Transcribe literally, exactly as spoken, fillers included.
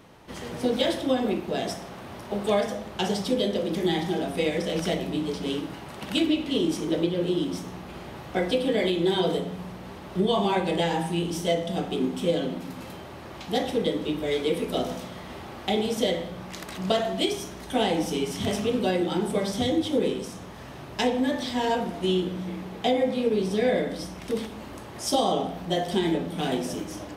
So just one request. Of course, as a student of international affairs, I said immediately, give me peace in the Middle East, particularly now that Muammar Gaddafi is said to have been killed. That shouldn't be very difficult. And he said, but this crisis has been going on for centuries. I do not have the energy reserves to solve that kind of crisis.